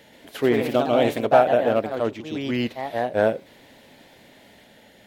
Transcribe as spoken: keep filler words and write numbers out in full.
three, and if you don't know anything about that, then I'd encourage you to read uh,